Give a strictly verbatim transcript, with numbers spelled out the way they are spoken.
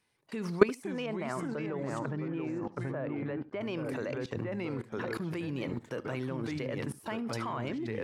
who've recently announced the launch of a new circular denim collection. How convenient that they launched it at the same time